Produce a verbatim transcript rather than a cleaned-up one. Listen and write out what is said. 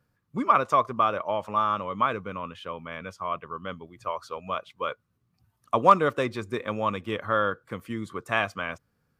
we might have talked about it offline, or it might have been on the show, man. It's hard to remember. We talk so much, but I wonder if they just didn't want to get her confused with Taskmaster.